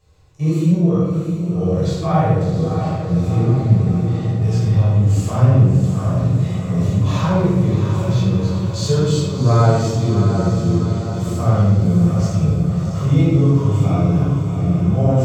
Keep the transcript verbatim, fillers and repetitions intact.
If you work or aspire to work in the field of community, this can help you find your time. And if you hire field professionals, search Rise Field to find your next team. Create your profile now.